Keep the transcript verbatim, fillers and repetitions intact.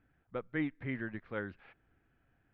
But Peter declares,